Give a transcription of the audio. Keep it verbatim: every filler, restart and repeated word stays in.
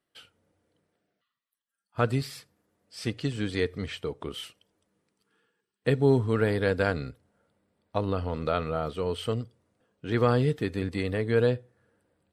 Hadis sekiz yüz yetmiş dokuz. Ebu Hureyre'den, Allah ondan razı olsun, rivayet edildiğine göre